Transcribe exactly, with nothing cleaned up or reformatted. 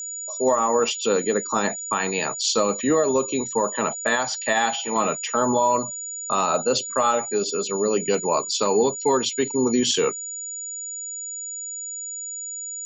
four hours to get a client financed. So if you are looking for kind of fast cash, you want a term loan, uh, this product is, is a really good one. So we'll look forward to speaking with you soon.